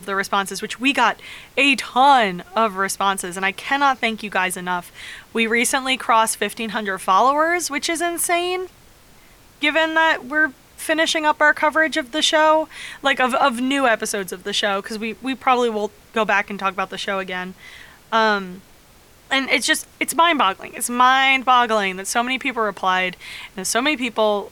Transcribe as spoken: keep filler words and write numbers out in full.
the responses, which we got a ton of responses, and I cannot thank you guys enough. We recently crossed fifteen hundred followers, which is insane, given that we're finishing up our coverage of the show, like of, of new episodes of the show, because we, we probably will go back and talk about the show again. Um, and it's just, it's mind-boggling. It's mind-boggling that so many people replied, and so many people